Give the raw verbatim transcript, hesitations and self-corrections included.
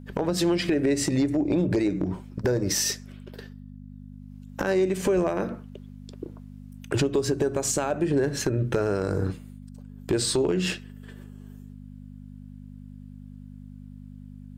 Mas vocês vão escrever esse livro em grego, dane-se. Aí ele foi lá, juntou setenta sábios, né? setenta pessoas.